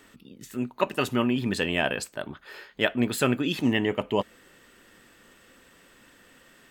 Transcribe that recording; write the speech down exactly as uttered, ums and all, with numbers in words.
kapitalismi on ihmisen järjestelmä. Ja niin kuin se on niin kuin ihminen, joka tuo